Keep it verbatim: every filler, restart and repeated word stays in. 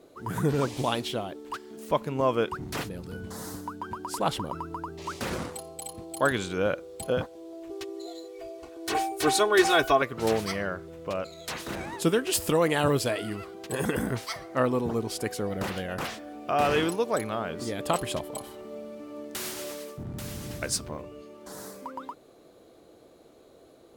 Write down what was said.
Blind shot. Fucking love it. Nailed it. Slash him up. Or I could just do that. Uh. For some reason, I thought I could roll in the air, but... So they're just throwing arrows at you. Or little, little sticks or whatever they are. Uh, they would look like knives. Yeah, top yourself off. I suppose.